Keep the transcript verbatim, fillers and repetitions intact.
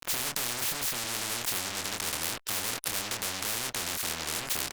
ചില ടെലിവിഷൻ സീരിയലുകൾ ചെയ്യുന്നതിന് പുറമെ അവർ രണ്ട് ബംഗാളി ടെലിഫിലിമുകളും ചെയ്തു.